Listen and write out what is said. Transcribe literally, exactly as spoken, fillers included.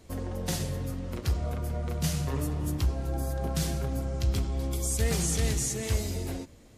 Say, say, say.